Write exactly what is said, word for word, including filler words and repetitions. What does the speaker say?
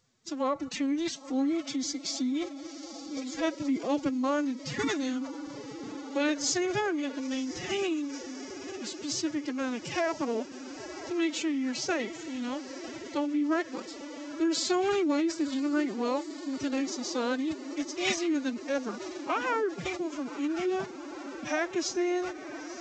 of opportunities for you to succeed. You just have to be open-minded to them, but at the same time, you have to maintain a specific amount of capital to make sure you're safe, you know? Don't be reckless. There's so many ways to generate wealth in today's society. It's easier than ever. I hired people from India, Pakistan,